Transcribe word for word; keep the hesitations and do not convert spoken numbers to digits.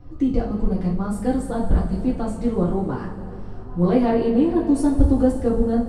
tidak menggunakan masker saat beraktivitas di luar rumah. Mulai hari ini, ratusan petugas gabungan